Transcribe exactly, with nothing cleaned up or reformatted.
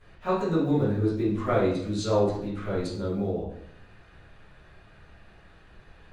How can the woman who has been praised resolve to be praised no more?